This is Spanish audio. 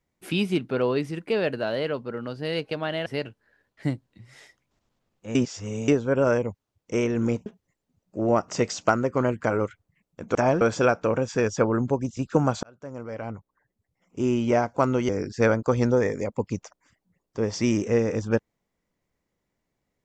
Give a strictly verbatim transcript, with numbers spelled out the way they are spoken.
Difícil, pero voy a decir que verdadero, pero no sé de qué manera ser. Ey, sí, es verdadero. El metal cua- se expande con el calor. Entonces la torre se, se vuelve un poquitico más alta en el verano. Y ya cuando ya se va encogiendo de, de a poquito. Entonces sí, eh, es verdad.